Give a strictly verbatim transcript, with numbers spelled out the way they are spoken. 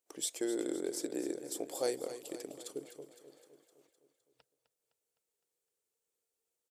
Plus que à, ses, à son prime, alors qu'il était monstrueux.